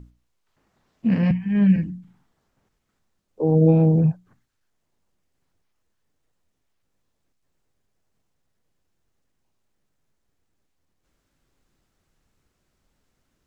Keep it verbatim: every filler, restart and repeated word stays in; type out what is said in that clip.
음, 오,